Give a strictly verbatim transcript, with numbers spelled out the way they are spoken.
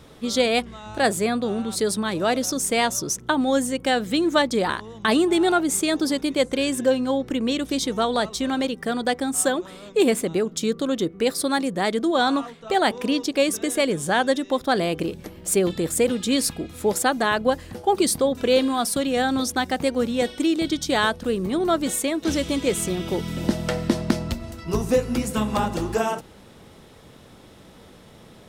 I G E, trazendo um dos seus maiores sucessos, a música Vim Vadiar. Ainda em mil novecentos e oitenta e três, ganhou o primeiro Festival Latino-Americano da Canção e recebeu o título de Personalidade do Ano pela Crítica Especializada de Porto Alegre. Seu terceiro disco, Força d'Água, conquistou o prêmio Açorianos na categoria Trilha de Teatro em mil novecentos e oitenta e cinco. No verniz da madrugada.